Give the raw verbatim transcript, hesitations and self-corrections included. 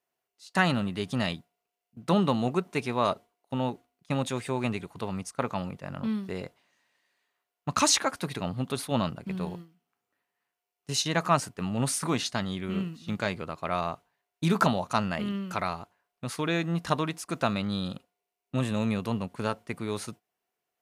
したいのにできない、どんどん潜っていけばこの気持ちを表現できる言葉見つかるかもみたいなのって、まあ、歌詞書く時とかも本当にそうなんだけど、うん、でシーラカンスってものすごい下にいる深海魚だから、うん、いるかも分かんないから、うん、それにたどり着くために文字の海をどんどん下っていく様子っ